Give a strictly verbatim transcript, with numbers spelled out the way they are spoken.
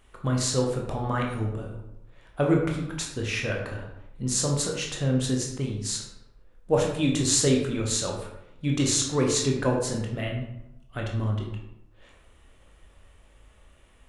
myself upon my elbow, I rebuked the shirker in some such terms as these. "What have you to say for yourself, you disgrace to gods and men?" I demanded.